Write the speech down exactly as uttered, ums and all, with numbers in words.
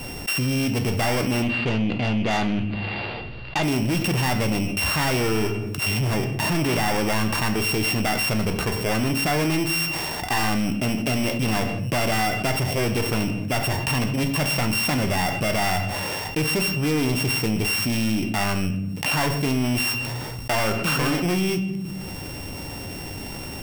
see the developments and, and um, I mean, we could have an entire, you know, hundred-hour-long conversation about some of the performance elements, um, and, and, you know, but uh, that's a whole different, that's a kind of, we touched on some of that, but uh, it's just really interesting to see um, how things are currently